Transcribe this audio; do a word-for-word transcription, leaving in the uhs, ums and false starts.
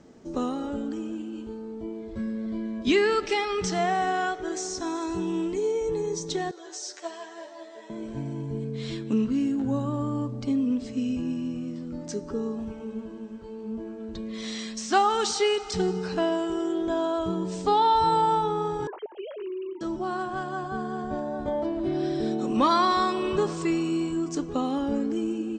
Barley, you can tell the sun in his jealous sky when we walked in fields of gold. So she took her love for a while among the fields of barley.